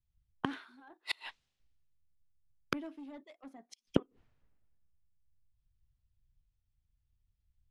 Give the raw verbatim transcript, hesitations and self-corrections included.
Ajá. Pero fíjate, o sea,